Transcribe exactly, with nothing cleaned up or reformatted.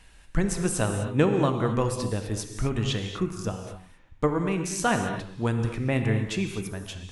Prince Vasily no longer boasted of his protege Kutuzov, but remained silent when the commander-in-chief was mentioned.